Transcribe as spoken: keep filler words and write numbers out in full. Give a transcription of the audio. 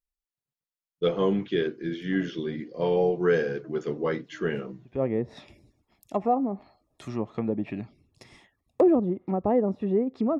The home kit is usually all red with a white trim. Super guys. En forme? Toujours, comme d'habitude. Aujourd'hui, on va parler d'un sujet qui, moi,